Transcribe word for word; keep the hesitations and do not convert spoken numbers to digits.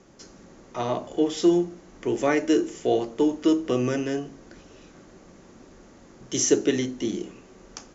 are also provided for total permanent disability